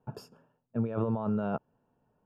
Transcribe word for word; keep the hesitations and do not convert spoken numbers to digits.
apps, and we have them on the